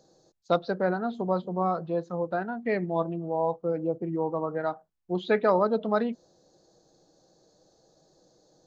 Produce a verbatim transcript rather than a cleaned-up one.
सबसे पहले ना सुबह सुबह जैसा होता है ना कि मॉर्निंग वॉक या फिर योगा वगैरह, उससे क्या होगा जो तुम्हारी